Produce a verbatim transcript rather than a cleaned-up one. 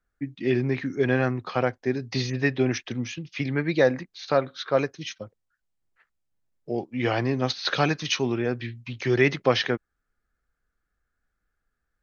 elindeki en önemli karakteri dizide dönüştürmüşsün. Filme bir geldik, Star Scarlet Witch var. O yani nasıl Scarlet Witch olur ya? Bir, bir göreydik başka